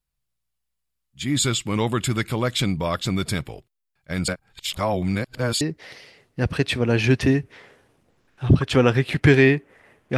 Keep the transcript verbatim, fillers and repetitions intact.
Jesus went over to the collection box in the temple and said, et après tu vas la jeter, après tu vas la récupérer,